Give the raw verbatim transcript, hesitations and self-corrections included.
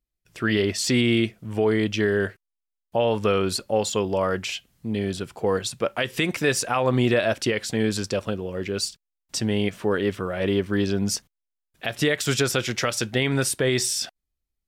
three A C, Voyager, all of those also large news, of course. But I think this Alameda F T X news is definitely the largest to me for a variety of reasons. F T X was just such a trusted name in the space.